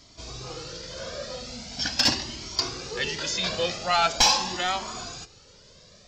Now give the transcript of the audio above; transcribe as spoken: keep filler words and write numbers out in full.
As you can see, both fries are cooled out.